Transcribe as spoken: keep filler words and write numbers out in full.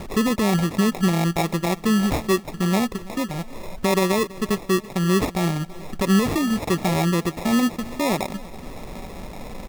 He began his new command by directing his fleet to the north of Cuba, where to wait for the fleet from New Spain, but missing his design, they determined for Florida.